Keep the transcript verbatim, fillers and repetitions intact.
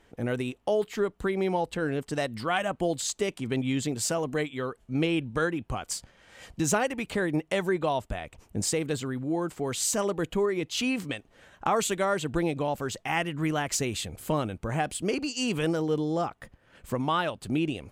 and are the ultra-premium alternative to that dried-up old stick you've been using to celebrate your made birdie putts. Designed to be carried in every golf bag and saved as a reward for celebratory achievement, our cigars are bringing golfers added relaxation, fun, and perhaps maybe even a little luck. From mild to medium